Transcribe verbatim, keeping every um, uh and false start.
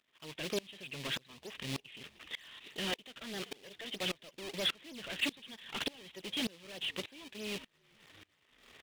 А во-вторых, мы сейчас ждем ваших звонков в прямой эфир. Итак, Анна, расскажите, пожалуйста, у ваших исследованиях, а в чем, собственно, актуальность этой темы врач-пациент и